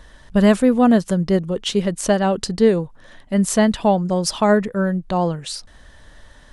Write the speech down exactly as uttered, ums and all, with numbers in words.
But every one of them did what she had set out to do, and sent home those hard-earned dollars.